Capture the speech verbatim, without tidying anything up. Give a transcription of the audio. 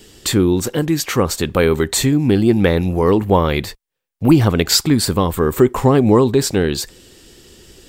tools and is trusted by over two million men worldwide. We have an exclusive offer for Crime World listeners.